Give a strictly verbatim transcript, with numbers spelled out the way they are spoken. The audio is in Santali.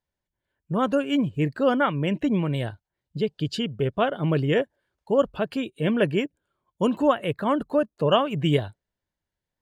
ᱱᱚᱶᱟ ᱫᱚ ᱤᱧ ᱦᱤᱨᱠᱟᱹ ᱟᱱᱟᱜ ᱢᱮᱱᱛᱮᱧ ᱢᱚᱱᱮᱭᱟ ᱡᱮ ᱠᱤᱪᱷᱤ ᱵᱮᱯᱟᱨ ᱟᱹᱢᱟᱹᱞᱤᱭᱟᱹ ᱠᱚᱨ ᱯᱷᱟᱹᱠᱤ ᱮᱢ ᱞᱟᱹᱜᱤᱫ ᱩᱱᱠᱩᱣᱟᱜ ᱮᱠᱟᱣᱩᱱᱴ ᱠᱚᱭ ᱛᱚᱨᱟᱣ ᱤᱫᱤᱭᱟ ᱾